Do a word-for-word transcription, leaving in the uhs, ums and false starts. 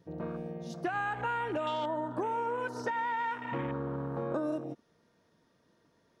Je donne ma langue au cerf.